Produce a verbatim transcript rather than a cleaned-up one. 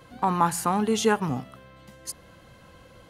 en massant légèrement.